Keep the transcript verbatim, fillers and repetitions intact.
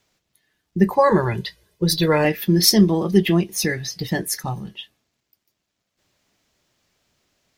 The cormorant was derived from the symbol of the Joint Service Defence College.